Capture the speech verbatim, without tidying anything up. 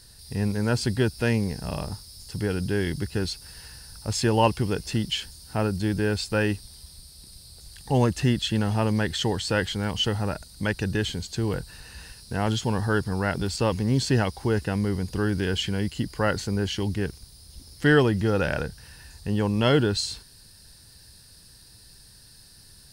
And, and that's a good thing uh, to be able to do, because I see a lot of people that teach how to do this. They only teach, you know, how to make short section. They don't show how to make additions to it. Now I just want to hurry up and wrap this up, and you see how quick I'm moving through this. You know, you keep practicing this, you'll get fairly good at it, and you'll notice